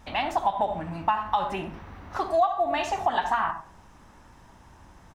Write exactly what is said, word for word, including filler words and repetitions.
แม่งสกปรกเหมือนมึงปะเอาจริงคือกูว่ากูไม่ใช่คนรักษา